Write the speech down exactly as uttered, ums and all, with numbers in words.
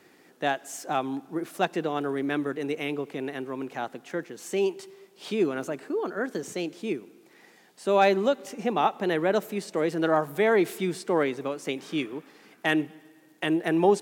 that's um, reflected on or remembered in the Anglican and Roman Catholic churches, Saint Hugh. And I was like, who on earth is Saint Hugh? So I looked him up, and I read a few stories, and there are very few stories about Saint Hugh, and and and most